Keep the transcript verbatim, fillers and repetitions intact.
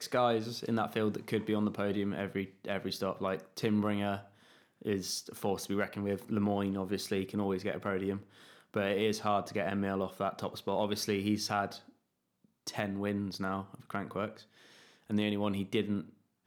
guys in that field that could be on the podium every every stop. Like Timbringer is a force to be reckoned with. Lemoyne obviously can always get a podium, but it is hard to get Emil off that top spot. Obviously he's had ten wins now of Crankworx, and the only one he didn't